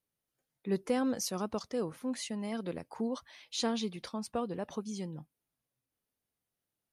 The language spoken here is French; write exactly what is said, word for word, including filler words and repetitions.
Le terme se rapportait aux fonctionnaires de la cour chargés du transport de l'approvisionnement.